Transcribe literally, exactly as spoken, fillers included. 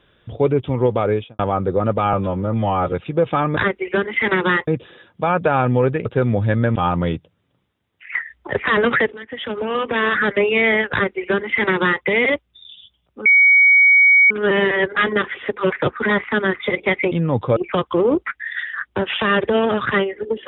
خودتون رو برای شنوندگان برنامه معرفی بفرمایید. عزیزان شنونده، بعد در مورد مهم فرمایید. سلام خدمت شما و همه عزیزان شنونده. من نفیس پارساپور هستم از شرکت این نکات ایفا گروپ. فردا آخرین روز